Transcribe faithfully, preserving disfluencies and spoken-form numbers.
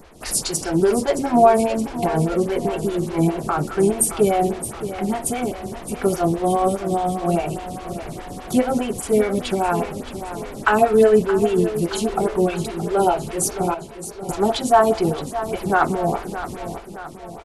It's just a little bit in the morning and a little bit in the evening on clean skin, and that's it. It goes a long, long way. Give Elite Serum a try. I really believe that you are going to love this product as much as I do, if not more.